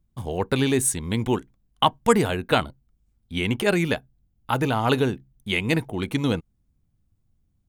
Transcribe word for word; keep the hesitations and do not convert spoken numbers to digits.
ഹോട്ടലിലെ swimming pool അപ്പടി അഴുക്കാണ്, എനിക്കറിയില്ല അതിൽ ആളുകൾ എങ്ങനെ കുളിക്കുന്നുവെന്ന്.